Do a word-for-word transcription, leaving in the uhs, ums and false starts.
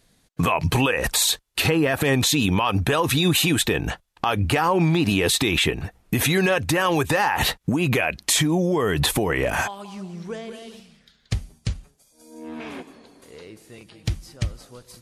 The Blitz, K F N C Mont Belvieu, Houston, a Gow media station. If you're not down with that, we got two words for you. Are you ready? Hey, think you can tell us what to